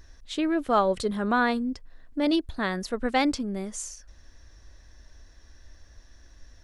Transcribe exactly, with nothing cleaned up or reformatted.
She revolved in her mind many plans for preventing this.